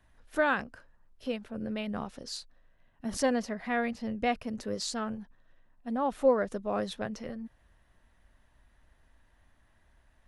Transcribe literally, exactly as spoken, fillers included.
"Frank," came from the main office, and Senator Harrington beckoned to his son, and all four of the boys went in.